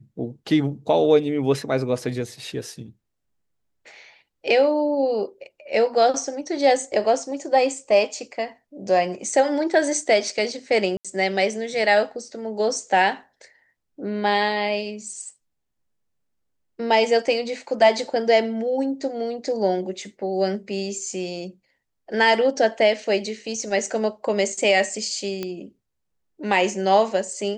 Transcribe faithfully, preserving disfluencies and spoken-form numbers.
O que, qual anime você mais gosta de assistir assim? Eu eu gosto muito de as- eu gosto muito da estética do anime. São muitas estéticas diferentes, né? Mas no geral eu costumo gostar, mas mas eu tenho dificuldade quando é muito, muito longo, tipo One Piece. Naruto até foi difícil, mas como eu comecei a assistir mais nova, assim,